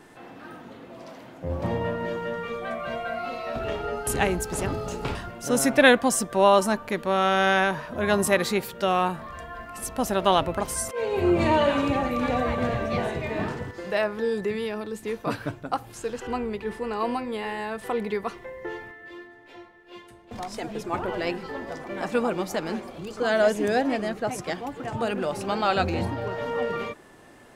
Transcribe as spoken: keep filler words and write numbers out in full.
Er inspirert. Så sitter dere og passer på å snakke på, organisere skift og passer at alle er på plass. Det er veldig mye å holde styr på. Absolutt mange mikrofoner og mange fallgruver. Kjempesmart opplegg. Det er for å varme opp stemmen. Så det er da rør ned i en flaske. Så bare blåser man og lager lyd.